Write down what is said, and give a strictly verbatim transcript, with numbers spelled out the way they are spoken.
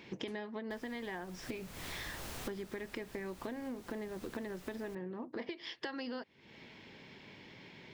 Que no, pues no son helados. Sí. Oye, pero qué feo con, con, esa- con esas personas, ¿no? Tu amigo